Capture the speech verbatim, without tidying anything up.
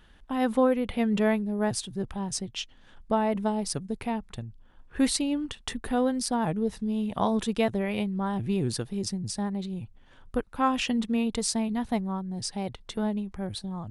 I avoided him during the rest of the passage, by advice of the captain, who seemed to coincide with me altogether in my views of his insanity, but cautioned me to say nothing on this head to any person.